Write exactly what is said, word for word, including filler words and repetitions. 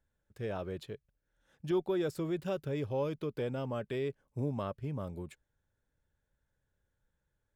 સાથે આવે છે. જો કોઈ અસુવિધા થઈ હોય તો તેના માટે હું માફી માંગું છું.